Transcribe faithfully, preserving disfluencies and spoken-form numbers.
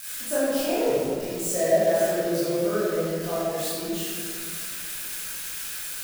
It's uncanny, Pete said after it was over and they had caught their speech.